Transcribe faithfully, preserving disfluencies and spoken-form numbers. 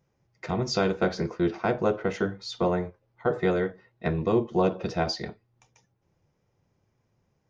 Common side effects include high blood pressure, swelling, heart failure, and low blood potassium.